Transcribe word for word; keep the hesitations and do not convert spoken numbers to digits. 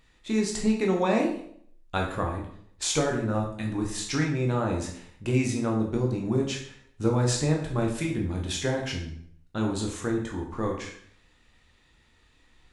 "She is taken away?" I cried, starting up and with streaming eyes gazing on the building which, though I stamped to my feet in my distraction, I was afraid to approach.